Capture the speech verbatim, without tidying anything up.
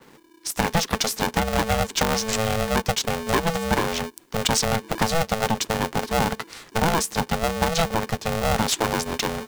Strateczka czy strategia wciąż brzmi enigmatycznie, nawet w branży. Tymczasem, jak pokazuje ten ryczny raport org, rola strategów w błędzie marketingu urosła do znaczenia.